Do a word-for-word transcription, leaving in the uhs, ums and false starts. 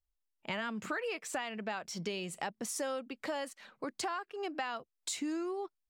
And I'm pretty excited about today's episode because we're talking about two